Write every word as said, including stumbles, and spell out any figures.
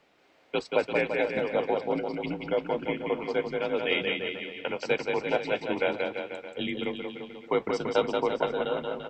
Los patriarcas nacapóstolos nunca podrían conocer nada de ella, a no ser por la escritura. El libro fue presentado por Santa Ana